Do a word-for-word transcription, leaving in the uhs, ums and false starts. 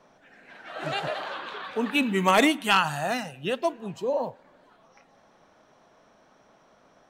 उनकी बीमारी क्या है ये तो पूछो।